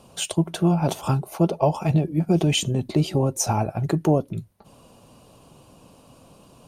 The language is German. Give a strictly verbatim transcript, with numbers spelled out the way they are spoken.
Struktur hat Frankfurt auch eine überdurchschnittlich hohe Zahl an Geburten.